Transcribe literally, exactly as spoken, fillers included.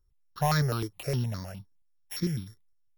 Primary canine, two.